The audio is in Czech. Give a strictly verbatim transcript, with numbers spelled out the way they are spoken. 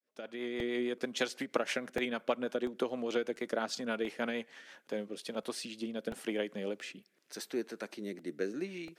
Tady je ten čerstvý prašan, který napadne tady u toho moře, tak je krásně nadejchaný. Ten prostě na to sjíždění, na ten freeride nejlepší. Cestujete taky někdy bez lyží?